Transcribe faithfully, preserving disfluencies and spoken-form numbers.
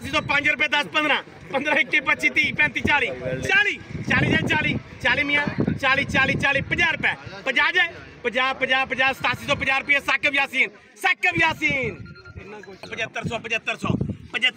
पांच रुपए दस पंद्रह पंद्रह इक्की पच्ची तीह पैंती चाली चाली चाली जाए चाली चाली मियाँ चाली चाली चाली पचास रुपए पचास जाए पचास पचास पचास सतासी सौ पचास रुपये साकिब यासीन साकिब यासीन पचहत्तर सौ पचहत्तर सौ पचहत्तर